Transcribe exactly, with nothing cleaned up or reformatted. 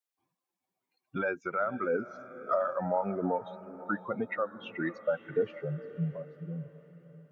Les Rambles are among the most frequently traveled streets by pedestrians in Barcelona.